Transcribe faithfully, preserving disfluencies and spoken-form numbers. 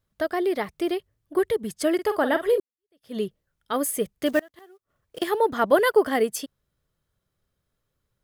ଗତକାଲି ରାତିରେ ଗୋଟେ ବିଚଳିତ କଲାଭଳି ଦେଖିଲି, ଆଉ ସେତେବେଳଠାରୁ ଏହା ମୋ ଭାବନାକୁ ଘାରିଛି।